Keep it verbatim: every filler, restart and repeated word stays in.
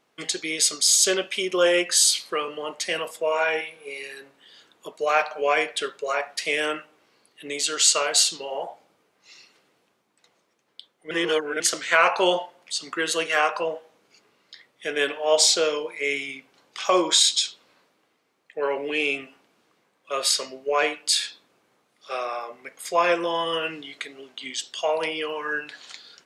to be some centipede legs from Montana Fly in a black white or black tan, and these are size small. We're going to need some hackle, some grizzly hackle, and then also a post or a wing of some white uh, McFly lawn. You can use poly yarn.